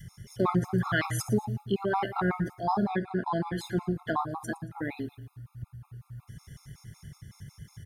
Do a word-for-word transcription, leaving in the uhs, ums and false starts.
Swanson High School, Eli earned All-American honors from McDonald's seventh grade.